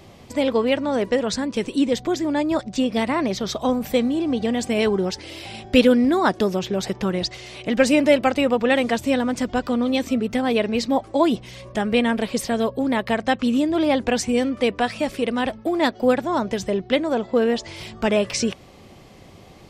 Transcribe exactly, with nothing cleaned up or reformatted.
Del gobierno de Pedro Sánchez, y después de un año llegarán esos once mil millones de euros, pero no a todos los sectores. El presidente del Partido Popular en Castilla-La Mancha, Paco Núñez, invitaba ayer mismo. Hoy también han registrado una carta pidiéndole al presidente Paje a firmar un acuerdo antes del pleno del jueves para exigir